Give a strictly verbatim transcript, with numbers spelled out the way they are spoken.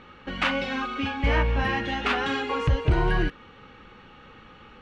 Kaya pinapadala mo sa